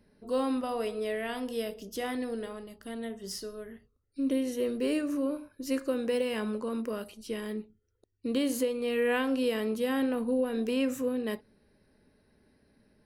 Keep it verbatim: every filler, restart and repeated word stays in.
Mgomba wenye rangi ya kijani unaonekana vizuri. Ndizi mbivu ziko mbele ya mgomba wa kijani. Ndizi zenye rangi ya njano huwa mbivu na